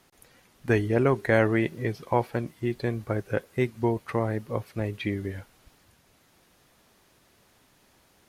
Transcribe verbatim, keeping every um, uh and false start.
The yellow garri is often eaten by the Igbo tribe of Nigeria.